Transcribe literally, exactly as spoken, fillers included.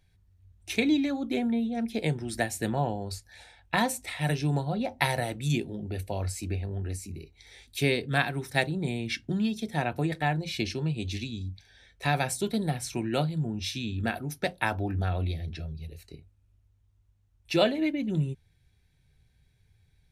کلیله و دمنه‌ای هم که امروز دست ماست از ترجمه های عربی اون به فارسی به همون رسیده که معروف ترینش اونیه که طرفای قرن ششم هجری توسط نصرالله منشی معروف به ابوالمعالی انجام گرفته. جالبه بدونید